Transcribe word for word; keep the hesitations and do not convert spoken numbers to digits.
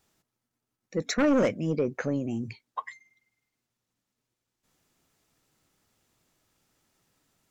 The toilet needed cleaning.